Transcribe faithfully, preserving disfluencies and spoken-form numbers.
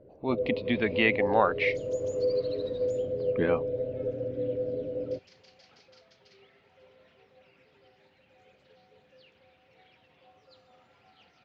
we'll get to do the gig in March. Yeah.